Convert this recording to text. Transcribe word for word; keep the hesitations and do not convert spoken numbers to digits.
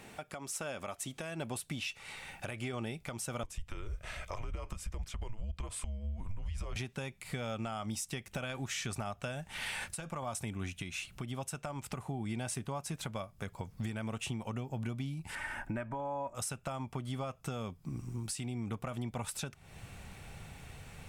A kam se vracíte, nebo spíš regiony, kam se vracíte a hledáte si tam třeba novou trasu, nový zážitek na místě, které už znáte. Co je pro vás nejdůležitější? Podívat se tam v trochu jiné situaci, třeba jako v jiném ročním období, nebo se tam podívat s jiným dopravním prostředkem?